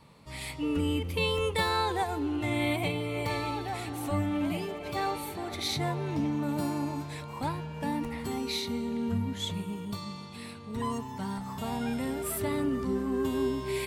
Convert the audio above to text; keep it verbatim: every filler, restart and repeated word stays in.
你听到了没？风里漂浮着什么？花瓣还是露水？我把欢乐散布